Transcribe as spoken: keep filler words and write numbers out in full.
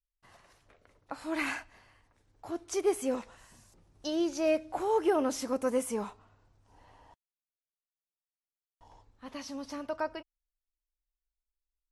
ほら、こっちですよ。イージェー 工業の仕事ですよ。私もちゃんと確認